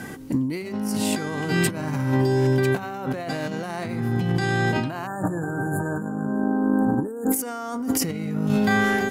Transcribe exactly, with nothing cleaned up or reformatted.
and it's a short drive to a better life. My love, looks on the table.